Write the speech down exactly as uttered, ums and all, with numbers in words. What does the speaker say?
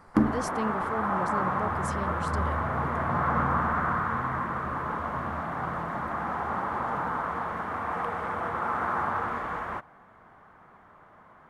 This thing before him was not a book as he understood it.